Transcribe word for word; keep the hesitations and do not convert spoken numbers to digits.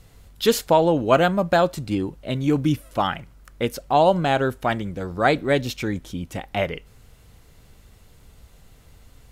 Just follow what I'm about to do and you'll be fine. It's all a matter of finding the right registry key to edit.